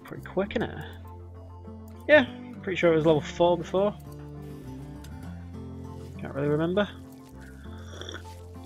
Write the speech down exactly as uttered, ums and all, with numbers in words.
Pretty quick, isn't it? Yeah, pretty sure it was level four before. Can't really remember.